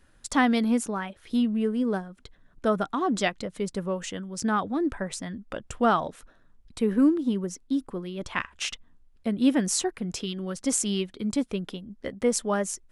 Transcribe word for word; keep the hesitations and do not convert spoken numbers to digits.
time in his life he really loved, though the object of his devotion was not one person, but twelve, to whom he was equally attached. And even Surcantine was deceived into thinking that this was